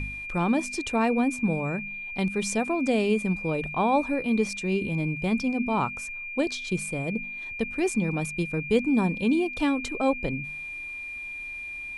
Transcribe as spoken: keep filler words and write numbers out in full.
promised to try once more, and for several days employed all her industry in inventing a box, which, she said, the prisoner must be forbidden on any account to open.